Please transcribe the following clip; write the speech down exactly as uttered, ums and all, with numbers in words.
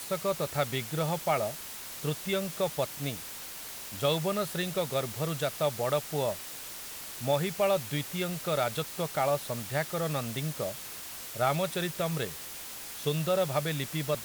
ଉପାସକ ତଥା ବିଗ୍ରହପାଳ ତୃତୀୟଙ୍କ ପତ୍ନୀ ଯୌବନଶ୍ରୀଙ୍କ ଗର୍ଭରୁ ଜାତ ବଡ଼ପୁଅ ମହୀପାଳ ଦ୍ୱିତୀୟଙ୍କ ରାଜତ୍ୱ କାଳ ସନ୍ଧ୍ୟାକର ନନ୍ଦୀଙ୍କ ରାମଚରିତମ୍‌ରେ ସୁନ୍ଦର ଭାବେ ଲିପିବଦ୍ଧ